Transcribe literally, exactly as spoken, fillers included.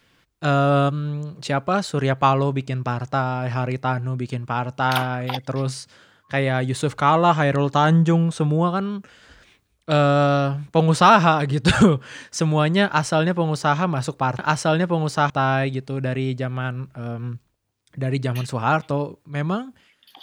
Mmm, siapa, Surya Paloh bikin partai, Haritanu bikin partai, terus kayak Yusuf Kalla, Chairul Tanjung, semua kan, eee, pengusaha gitu. Semuanya asalnya pengusaha masuk part asalnya pengusaha gitu dari zaman, mmm, dari zaman Soeharto. Memang